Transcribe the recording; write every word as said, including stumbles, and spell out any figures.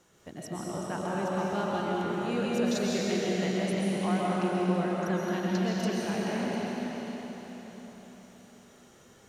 fitness models that always pop up on your For You, especially if you're into fitness and you are looking for some kind of tips or guidance.